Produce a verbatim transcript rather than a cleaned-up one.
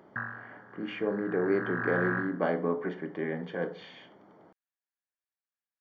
Please Show Me The Way to Galilee Bible Presbyterian Church.